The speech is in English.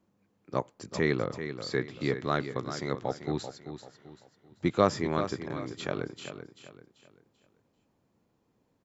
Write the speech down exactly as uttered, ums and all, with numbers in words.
Doctor Taylor said he applied for the Singapore post because he wanted to win the challenge.